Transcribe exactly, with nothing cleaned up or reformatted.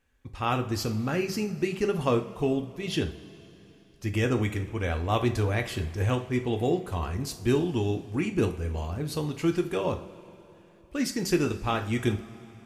part of this amazing beacon of hope called Vision. Together we can put our love into action to help people of all kinds build or rebuild their lives on the truth of God. Please consider the part you can